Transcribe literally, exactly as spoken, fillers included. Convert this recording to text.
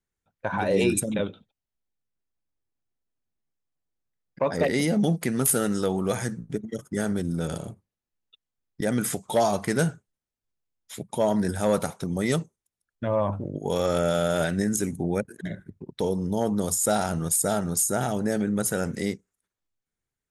كحقيقي بالفعل. كم؟ فكر كده. حقيقية ممكن مثلا لو الواحد بيعرف يعمل يعمل فقاعة كده، فقاعة من الهواء تحت المية، اه. وننزل جواها، وتقعد- نقعد نوسعها نوسعها نوسعها، ونعمل مثلا ايه،